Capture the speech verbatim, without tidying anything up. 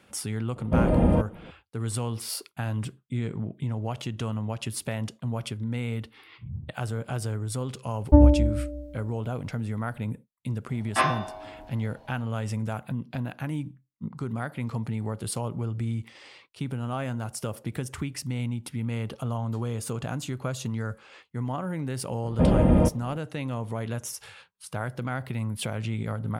So you're looking back over the results and you you know what you've done and what you've spent and what you've made as a as a result of what you've uh, rolled out in terms of your marketing in the previous month, and you're analyzing that. And and any good marketing company worth their salt will be keeping an eye on that stuff, because tweaks may need to be made along the way. So to answer your question, you're you're monitoring this all the time. It's not a thing of, right, let's start the marketing strategy or the